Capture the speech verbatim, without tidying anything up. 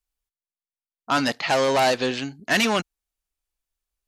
on the Telelive Vision. Anyone